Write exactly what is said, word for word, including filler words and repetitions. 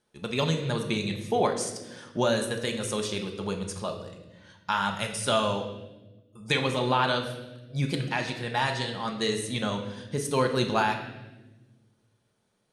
But the only thing that was being enforced was the thing associated with the women's clothing. Um, and so there was a lot of, you can, as you can imagine, on this, you know, historically black